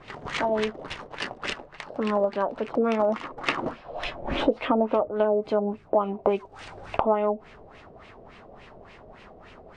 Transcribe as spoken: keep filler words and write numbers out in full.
Sorry. Now about this now. Just kind of got loads on one big pile.